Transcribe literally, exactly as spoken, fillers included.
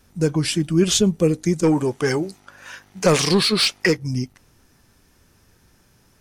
de constituir-se en partit europeu dels russos ètnics.